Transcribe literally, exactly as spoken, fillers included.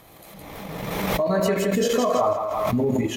Ona cię przecież kocha, mówisz.